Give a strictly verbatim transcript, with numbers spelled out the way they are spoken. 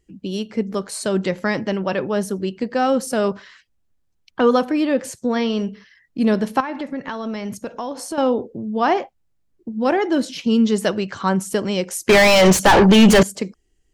be could look so different than what it was a week ago. So I would love for you to explain, you know, the five different elements, but also what, what are those changes that we constantly experience that leads us to